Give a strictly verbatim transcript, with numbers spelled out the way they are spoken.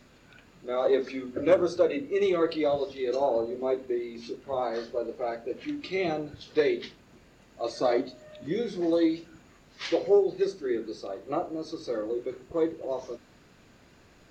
Now, if you've never studied any archaeology at all, you might be surprised by the fact that you can date a site, usually the whole history of the site, not necessarily, but quite often